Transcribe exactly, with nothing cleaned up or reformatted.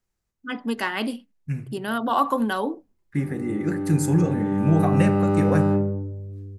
hai mươi cái đi Ừ. thì nó bỏ công nấu. Phi phải để ước chừng số lượng để mua gạo nếp các kiểu ấy.